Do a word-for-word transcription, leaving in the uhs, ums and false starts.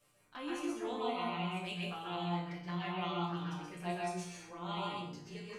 I used to roll my eyes, make fun, deny reality because I was trying to be